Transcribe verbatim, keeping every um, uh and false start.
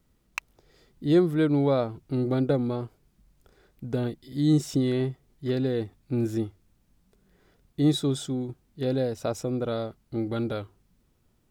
Iyem vɛ nu waa egbandam ma dan enshiɛ yɛlɛ enzi ensoso yɛlɛ sasa andara egbanda.